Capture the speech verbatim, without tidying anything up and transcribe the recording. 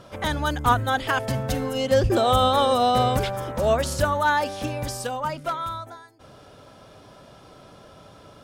And one ought not have to do it alone, or so I hear, so I volunteer.